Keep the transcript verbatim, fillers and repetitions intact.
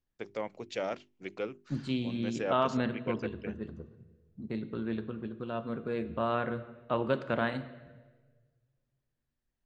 सकता हूँ आपको चार विकल्प, उनमें जी, से आप आप मेरे पसंद भी कर को सकते बिल्कुल हैं। बिल्कुल बिल्कुल बिल्कुल बिल्कुल आप मेरे को एक बार अवगत कराएं।